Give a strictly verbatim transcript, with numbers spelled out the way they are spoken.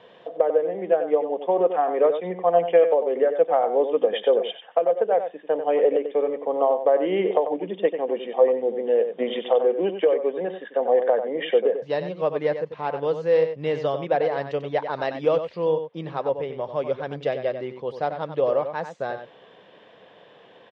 بدنه میدن یا موتور رو تعمیراتی میکنن که قابلیت پرواز رو داشته باشه. البته در سیستم های الکترونیک و ناوبری تا حدودی تکنولوژی های نوین دیجیتال روز جایگزین سیستم های قدیمی شده. یعنی قابلیت پرواز نظامی برای انجام یه عملیات رو این هواپیماها یا همین جنگنده کوثر هم دارا هستن.